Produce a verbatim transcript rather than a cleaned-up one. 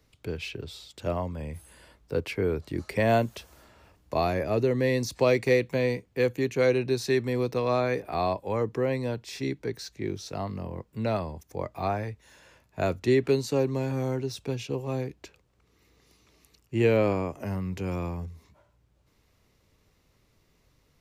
suspicious. Tell me the truth. You can't by other means placate me. If you try to deceive me with a lie, I'll, or bring a cheap excuse, I'll know. No, for I have deep inside my heart a special light. Yeah, and uh,